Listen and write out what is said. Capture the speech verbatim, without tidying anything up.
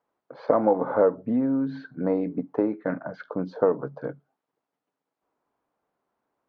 Some of her views may be taken as conservative.